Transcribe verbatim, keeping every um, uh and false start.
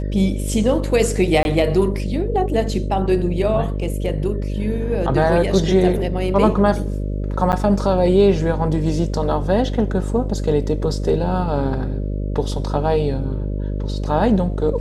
Puis sinon, toi, est-ce qu'il y a, il y a d'autres lieux là? Là, tu parles de New York. Ouais. Est-ce qu'il y a d'autres lieux euh, ah de ben, voyage écoute, que tu as vraiment aimé? Pendant que ma... Quand ma femme travaillait, je lui ai rendu visite en Norvège quelques fois parce qu'elle était postée là euh, pour son travail, euh, pour son travail. Donc, euh,